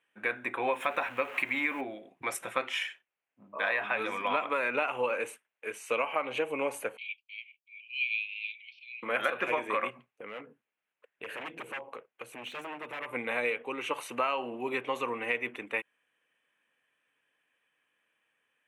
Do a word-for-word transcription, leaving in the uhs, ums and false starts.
بجد هو فتح باب كبير وما استفادش باي حاجه من لا ب... لا هو الصراحه انا شايف ان هو استفاد ما يحصل حاجه زي دي. تمام يخليك تفكر، بس مش لازم انت تعرف النهايه. كل شخص بقى ووجهه نظره النهايه دي بتنتهي